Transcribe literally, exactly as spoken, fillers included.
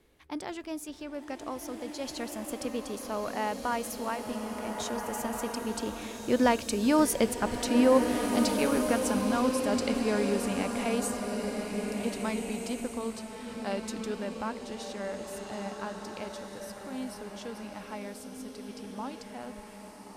And as you can see here, we've got also the gesture sensitivity. So uh, by swiping, you can choose the sensitivity you'd like to use. It's up to you. And here we've got some notes that if you're using a case, it might be difficult uh, to do the back gestures uh, at the edge of the screen. So choosing a higher sensitivity might help.